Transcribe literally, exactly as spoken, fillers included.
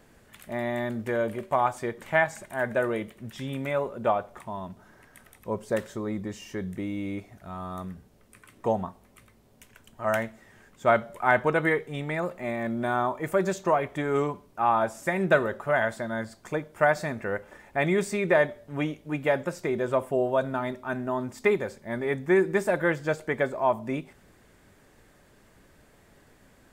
and uh, get pass here test at the rate gmail dot com. Oops, actually this should be um, comma. All right, so I, I put up your email, and now if I just try to uh, send the request and I click press enter, and you see that we, we get the status of four one nine unknown status, and it, this, this occurs just because of the